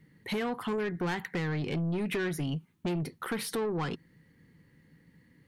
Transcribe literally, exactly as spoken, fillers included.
Pale-colored blackberry in New Jersey named Crystal White.